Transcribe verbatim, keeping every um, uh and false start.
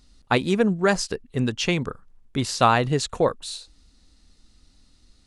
I even rested in the chamber beside his corpse.